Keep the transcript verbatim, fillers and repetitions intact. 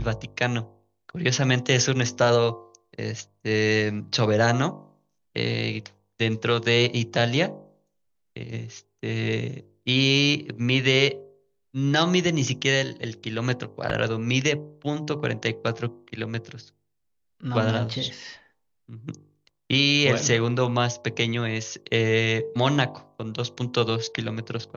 Vaticano. Curiosamente es un estado este, soberano eh, dentro de Italia este, y mide, no mide ni siquiera el, el kilómetro cuadrado, mide punto cuarenta y cuatro kilómetros no cuadrados. Manches. Uh-huh. Y bueno, el segundo más pequeño es eh, Mónaco, con dos punto dos kilómetros cuadrados.